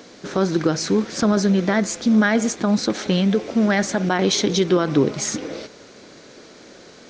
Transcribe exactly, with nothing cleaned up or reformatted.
Foz do Iguaçu são as unidades que mais estão sofrendo com essa baixa de doadores.